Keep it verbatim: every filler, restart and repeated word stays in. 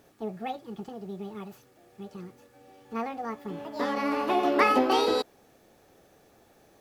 They were great and continue to be great artists, great talents. And I learned a lot from them.